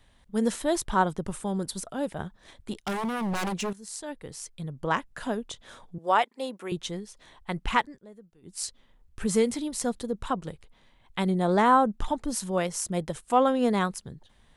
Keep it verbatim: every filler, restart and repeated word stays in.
When the first part of the performance was over, the owner and manager of the circus, in a black coat, white knee breeches, and patent leather boots, presented himself to the public and in a loud, pompous voice made the following announcement.